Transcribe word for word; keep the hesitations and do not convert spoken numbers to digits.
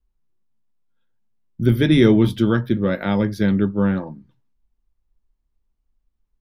The video was directed by Alexander Brown.